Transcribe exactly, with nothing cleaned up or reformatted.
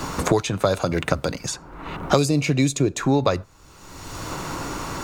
Fortune five hundred companies. I was introduced to a tool by